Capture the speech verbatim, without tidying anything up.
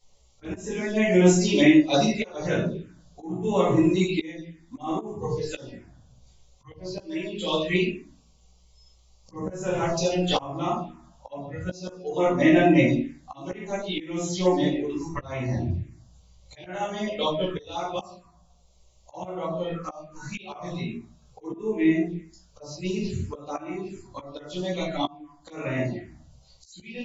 Pennsylvania university में आदित्य अहर उर्दू और हिंदी के मारूफ प्रोफेसर हैं। प्रोफेसर नईम चौधरी, प्रोफेसर हरचंद चावला और प्रोफेसर ओमर मेनन ने अमेरिका की यूनिवर्सिटियों में उर्दू पढ़ाई है। कनाडा में डॉक्टर बिलाल वक्त और डॉक्टर तकी आबिदी उर्दू में तसनीफ व तारीफ और तर्जुमे का काम कर रहे हैं।